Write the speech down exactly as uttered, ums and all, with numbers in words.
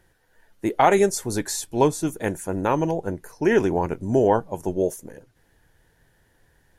The audience was explosive and phenomenal and clearly wanted more of the Wolfman.